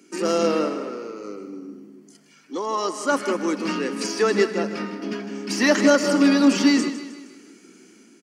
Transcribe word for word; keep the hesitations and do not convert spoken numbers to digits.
Но завтра будет уже все не так. Всех нас выведут в жизнь